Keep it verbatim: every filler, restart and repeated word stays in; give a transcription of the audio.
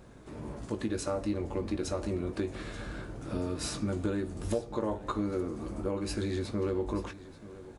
Po té desáté nebo kolem té desáté minuty jsme byli o krok, dalo by se říct, že jsme byli o krok